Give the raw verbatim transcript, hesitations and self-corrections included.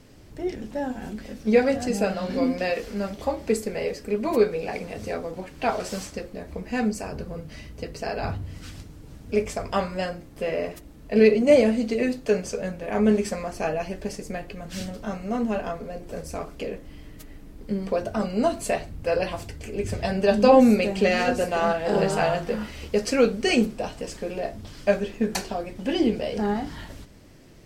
Bilder har jag inte. Jag vet ju så någon gång när någon kompis till mig skulle bo i min lägenhet, jag var borta, och sen så typ när jag kom hem så hade hon typ så här liksom använt eh, eller nej, jag hyrde ut den så under, ja men liksom så här, helt plötsligt märker man hur någon annan har använt den saker mm. på ett annat sätt eller haft liksom ändrat om i kläderna det, eller så här, att det, jag trodde inte att jag skulle överhuvudtaget bry mig. Nej.